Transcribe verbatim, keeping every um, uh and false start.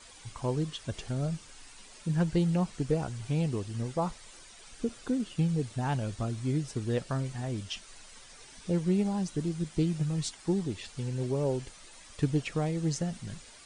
a college, a term, and have been knocked about and handled in a rough but good-humoured manner by youths of their own age. They realized that it would be the most foolish thing in the world to betray resentment